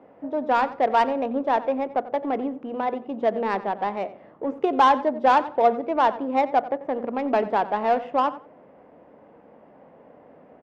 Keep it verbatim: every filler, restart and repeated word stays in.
जो जांच करवाने नहीं जाते हैं तब तक मरीज बीमारी की जद में आ जाता है। उसके बाद जब जांच पॉजिटिव आती है तब तक संक्रमण बढ़ जाता है और श्वास